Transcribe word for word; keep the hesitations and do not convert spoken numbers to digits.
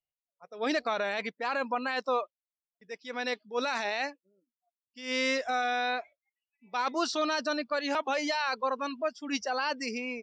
हाँ तो वही ना कह रहे हैं कि प्यार में बनना है तो कि देखिए मैंने एक बोला है कि आ, बाबू सोना जन करी भैया गर्दन पर छुरी चला दी